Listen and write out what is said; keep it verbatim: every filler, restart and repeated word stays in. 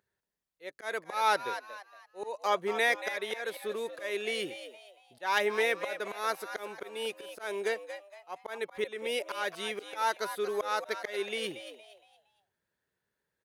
एकर बाद ओ अभिनय कैरियर शुरू कयलीह, जाहिमे बदमाश कंपनीक सङ्ग अपन फिल्मी आजीविकाक शुरुआत कयलीह।